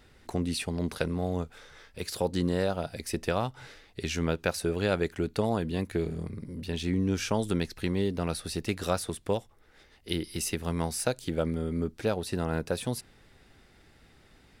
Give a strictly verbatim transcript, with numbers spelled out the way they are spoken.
conditions d'entraînement extraordinaires, et cetera. Et je m'apercevrai avec le temps eh bien, que eh bien, j'ai eu une chance de m'exprimer dans la société grâce au sport. Et, et c'est vraiment ça qui va me, me plaire aussi dans la natation.